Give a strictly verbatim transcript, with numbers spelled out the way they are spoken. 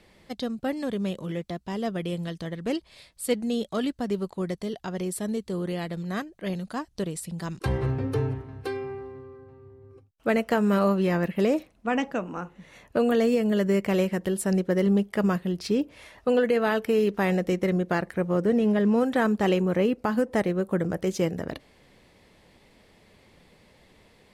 மற்றும் பெண்ணுரிமை உள்ளிட்ட பல விடயங்கள் தொடர்பில் சிட்னி ஒலிப்பதிவு கூடத்தில் அவரை சந்தித்து உரையாடும் நான் ரேணுகா துரைசிங்கம். வணக்கம் ஓவியா அவர்களே. வணக்கம்மா. உங்களை எங்களது கலையகத்தில் சந்திப்பதில் மிக்க மகிழ்ச்சி. உங்களுடைய வாழ்க்கை பயணத்தை திரும்பி பார்க்கிற போது நீங்கள் மூன்றாம் தலைமுறை பகுத்தறிவு குடும்பத்தைச் சேர்ந்தவர்.